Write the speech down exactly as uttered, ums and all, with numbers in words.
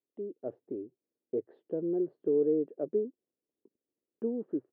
अस्ति, external storage अपि two fifty